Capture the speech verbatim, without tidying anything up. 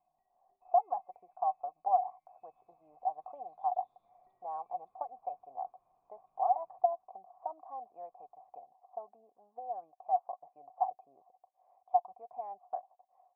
Some recipes call for borax, which is used as a cleaning product. Now, an important safety note. This borax stuff can sometimes irritate the skin, so be very careful if you decide to use it. Check with your parents first.